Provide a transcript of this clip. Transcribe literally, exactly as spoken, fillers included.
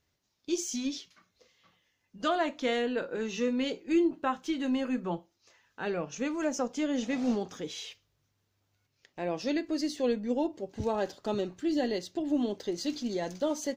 ici, dans laquelle je mets une partie de mes rubans. Alors, je vais vous la sortir et je vais vous montrer. Alors, je l'ai posée sur le bureau pour pouvoir être quand même plus à l'aise pour vous montrer ce qu'il y a dans cette